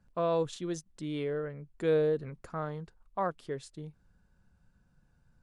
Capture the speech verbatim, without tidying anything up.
Oh, she was dear and good and kind, our Kirsty.